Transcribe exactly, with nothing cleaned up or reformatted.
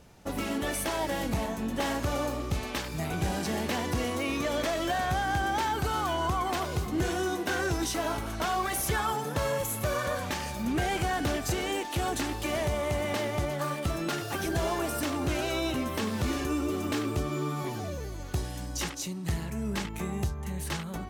지친 하루의 끝에서